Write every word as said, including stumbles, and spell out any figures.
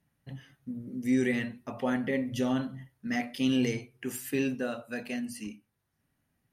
Buren appointed John McKinley to fill the vacancy.